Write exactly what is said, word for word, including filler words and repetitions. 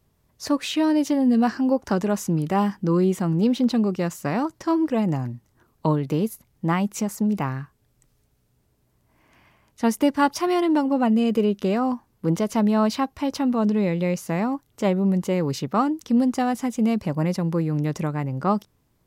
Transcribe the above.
속 시원해지는 음악 한 곡 더 들었습니다. 노희성님 신청곡이었어요. 톰 그레넌, All These Nights였습니다. 저스트팝 참여하는 방법 안내해드릴게요. 문자 참여 샵 팔천 번으로 열려 있어요. 짧은 문자에 오십 원, 긴 문자와 사진에 백 원의 정보 이용료 들어가는 거